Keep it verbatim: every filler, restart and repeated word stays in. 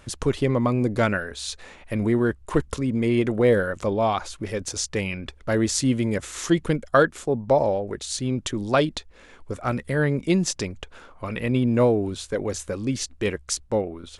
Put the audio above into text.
put him among the gunners, and we were quickly made aware of the loss we had sustained by receiving a frequent artful ball which seemed to light with unerring instinct on any nose that was the least bit exposed.